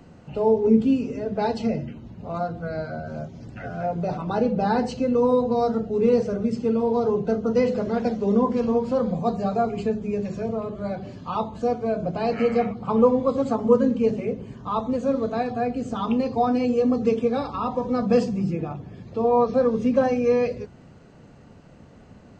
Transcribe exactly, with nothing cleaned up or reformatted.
तो उनकी बैच है और आ, हमारी बैच के लोग और पूरे सर्विस के लोग और उत्तर प्रदेश कर्नाटक दोनों के लोग सर बहुत ज्यादा विशेष दिए थे सर। और आप सर बताए थे जब हम लोगों को सर संबोधन किए थे, आपने सर बताया था कि सामने कौन है ये मत देखिएगा, आप अपना बेस्ट दीजिएगा। तो सर उसी का ये